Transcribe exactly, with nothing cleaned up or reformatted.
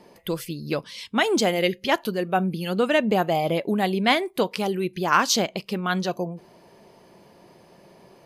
tuo figlio, ma in genere il piatto del bambino dovrebbe avere un alimento che a lui piace e che mangia con